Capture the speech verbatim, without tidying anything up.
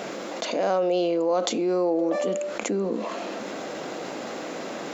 Tell me what you would do.